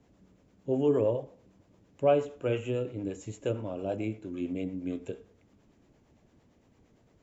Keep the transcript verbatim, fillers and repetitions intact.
overall price pressure in the system are likely to remain muted